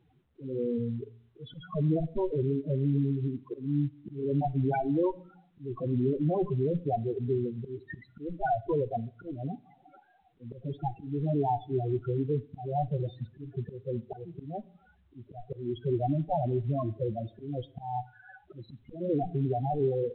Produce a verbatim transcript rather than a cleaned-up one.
eh, esos comienzos en, en, en un nivel mobiliario de convivencia, no de convivencia, de, de, de existir para el pueblo palestino, ¿no? Entonces aquí vienen las, las diferentes tareas de los sistemas que crece el palestino y que hacen históricamente. Ahora mismo el pueblo palestino está resistiendo y haciendo llamado